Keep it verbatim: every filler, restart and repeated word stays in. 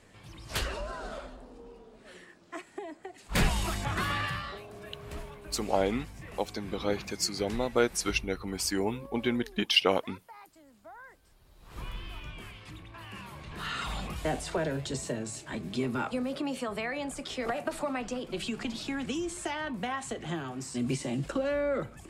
Zum einen auf den Bereich der Zusammenarbeit zwischen der Kommission und den Mitgliedstaaten. That sweater just says, I give up. You're making me feel very insecure right before my date. If you could hear these sad basset hounds, they'd be saying, Claire,